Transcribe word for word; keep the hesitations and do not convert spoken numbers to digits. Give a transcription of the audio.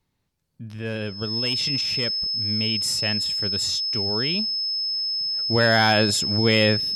the relationship made sense for the story. Whereas with